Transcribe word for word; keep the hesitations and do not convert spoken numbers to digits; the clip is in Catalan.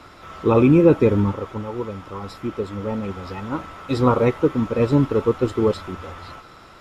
La línia de terme reconeguda entre les fites novena i desena és la recta compresa entre totes dues fites.